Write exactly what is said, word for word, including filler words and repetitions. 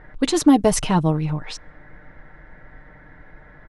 Which is my best cavalry horse?